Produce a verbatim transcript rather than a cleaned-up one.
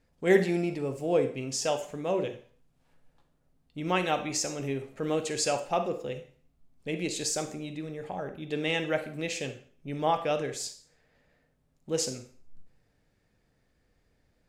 Where do you need to avoid being self-promoted? You might not be someone who promotes yourself publicly. Maybe it's just something you do in your heart. You demand recognition. You mock others. Listen,